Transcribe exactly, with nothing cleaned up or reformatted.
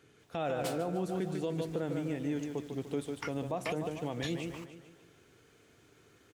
Cara, era a música dos homens pra mim ali, eu, tipo, eu tô escutando bastante ultimamente.